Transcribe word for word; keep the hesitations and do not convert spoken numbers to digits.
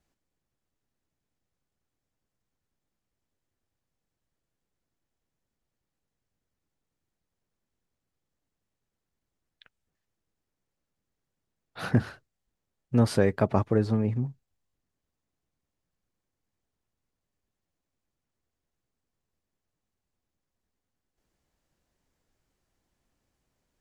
No sé, capaz por eso mismo.